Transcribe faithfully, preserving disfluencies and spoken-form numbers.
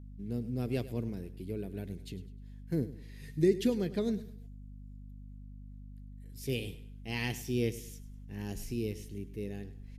No, no había forma de que yo le hablara en chino. De hecho, me acaban... Sí, así es, así es, literal.